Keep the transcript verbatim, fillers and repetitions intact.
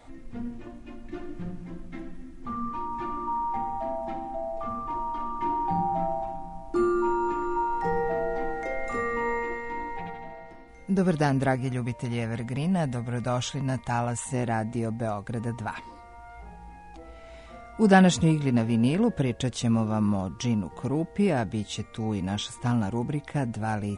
Dobar dan, dragi ljubitelji Evergreena, dobrodošli na talase Radio Beograda dva. U današnjoj igli na vinilu pričat ćemo vam o džinu Krupi, a bit će tu i naša stalna rubrika Dva lica